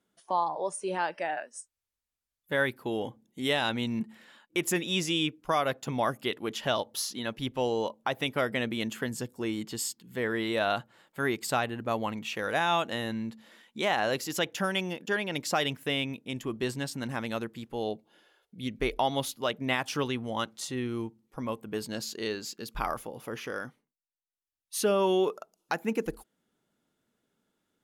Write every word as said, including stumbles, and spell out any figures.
fall. We'll see how it goes. Very cool. Yeah, I mean, it's an easy product to market, which helps. You know, people, I think, are going to be intrinsically just very, uh, very excited about wanting to share it out. And yeah, it's, it's like turning turning an exciting thing into a business and then having other people you'd be almost like naturally want to promote the business is is powerful for sure. So I think at the